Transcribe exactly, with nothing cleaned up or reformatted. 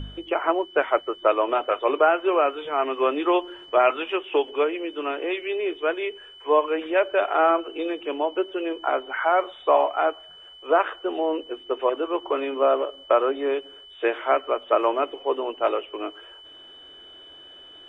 این که همون صحت و سلامت هست. حالا بعضیا ورزش همگانی رو ورزش صبحگاهی میدونن، عیبی نیست، ولی واقعیت امر اینه که ما بتونیم از هر ساعت وقتمون استفاده بکنیم و برای صحت و سلامت خودمون تلاش کنیم.